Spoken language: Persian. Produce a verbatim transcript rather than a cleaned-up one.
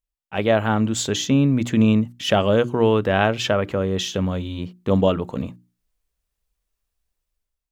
اگر هم دوست داشتین میتونین شقایق رو در شبکه‌های اجتماعی دنبال بکنین.